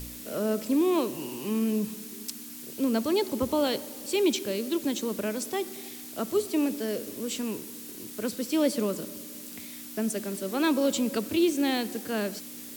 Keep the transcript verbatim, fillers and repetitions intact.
К нему, ну, на планетку попала семечко и вдруг начало прорастать. Опустим это, в общем, распустилась роза, в конце концов. Она была очень капризная, такая.